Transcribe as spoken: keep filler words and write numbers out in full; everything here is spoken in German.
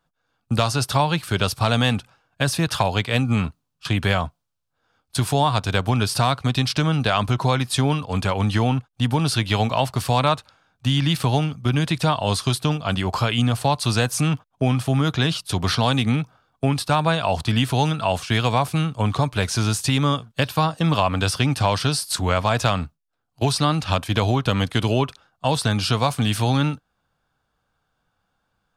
Das ist traurig für das Parlament. Es wird traurig enden, schrieb er. Zuvor hatte der Bundestag mit den Stimmen der Ampelkoalition und der Union die Bundesregierung aufgefordert, die Lieferung benötigter Ausrüstung an die Ukraine fortzusetzen und womöglich zu beschleunigen und dabei auch die Lieferungen auf schwere Waffen und komplexe Systeme etwa im Rahmen des Ringtausches zu erweitern. Russland hat wiederholt damit gedroht, ausländische Waffenlieferungen